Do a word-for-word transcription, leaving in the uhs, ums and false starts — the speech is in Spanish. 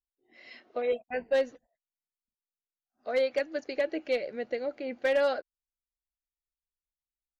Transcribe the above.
Oye, Kat, pues, oye, Kat, pues fíjate que me tengo que ir, pero